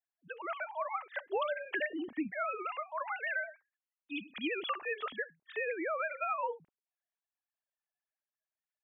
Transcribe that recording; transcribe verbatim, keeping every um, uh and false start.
de una reforma que puede significar una reforma libre. Y pienso que eso se, se debió haber dado